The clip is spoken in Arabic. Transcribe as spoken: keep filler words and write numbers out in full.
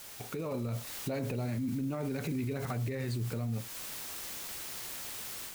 وكده، ولا لا انت لا من نوع اللي الاكل بيجي لك على الجاهز والكلام ده؟